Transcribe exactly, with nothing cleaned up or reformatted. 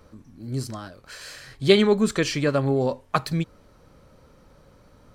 не знаю. Я не могу сказать, что я там его отменил.